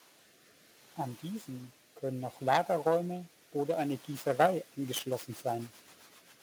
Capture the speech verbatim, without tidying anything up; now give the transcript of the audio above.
An diesen können auch Lagerräume oder eine Gießerei angeschlossen sein.